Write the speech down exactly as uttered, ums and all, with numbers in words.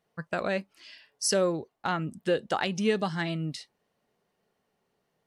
work that way. So um, the the idea behind